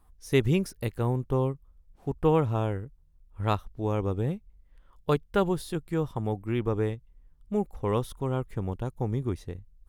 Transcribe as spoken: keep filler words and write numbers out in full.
Savings একাউণ্টৰ সুতৰ হাৰ হ্ৰাস পোৱাৰ বাবে অত্যাৱশ্যকীয় সামগ্ৰীৰ বাবে মোৰ খৰচ কৰাৰ ক্ষমতা কমি গৈছে।